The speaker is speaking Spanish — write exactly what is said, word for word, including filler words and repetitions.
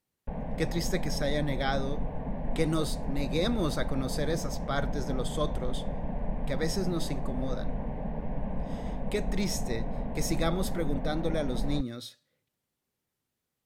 Qué triste que se haya negado, que nos neguemos a conocer esas partes de los otros que a veces nos incomodan. Qué triste que sigamos preguntándole a los niños